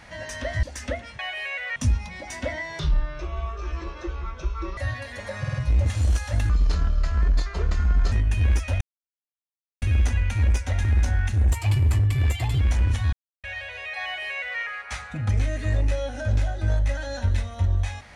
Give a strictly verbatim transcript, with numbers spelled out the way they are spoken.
देर न